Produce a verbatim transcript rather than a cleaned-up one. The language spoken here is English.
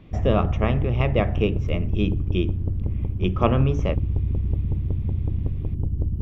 Investors are trying to have their cakes and eat it. Economists have